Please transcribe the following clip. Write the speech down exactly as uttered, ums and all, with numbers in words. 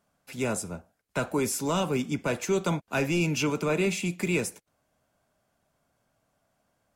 язва. Такой славой и почетом овеян животворящий крест,